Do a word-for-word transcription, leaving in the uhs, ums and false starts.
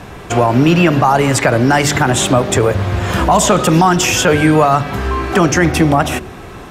Well, medium body, and it's got a nice kind of smoke to it. Also to munch, so you uh, don't drink too much.